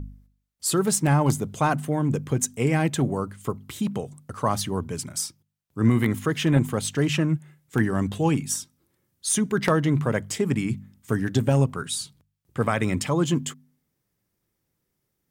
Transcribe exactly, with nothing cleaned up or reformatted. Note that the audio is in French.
ServiceNow is the platform that puts A I to work for people across your business, removing friction and frustration for your employees, supercharging productivity for your developers, providing intelligent tools